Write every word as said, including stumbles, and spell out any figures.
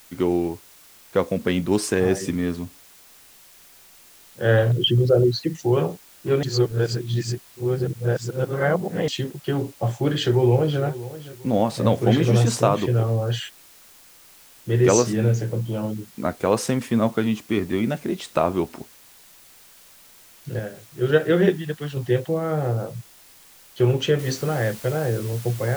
que eu, que eu acompanhei do C S Ai, mesmo. é, eu tive uns amigos que foram, e eu não disse dessa, disse coisa dessa da Royal realmente, porque o- a Fúria chegou longe, né? Nossa, É, a não, Fúria fomos chegou na injustiçados, pô. semifinal, eu acho. Aquela, Merecia, né, ser campeão ali. aquela semifinal que a gente perdeu, inacreditável, pô. É, eu já eu revi depois de um tempo a que eu não tinha visto na época, né? Eu não acompanhava.